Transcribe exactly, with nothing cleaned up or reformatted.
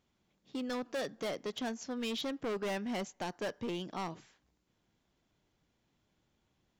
He noted that the transformation program has started paying off.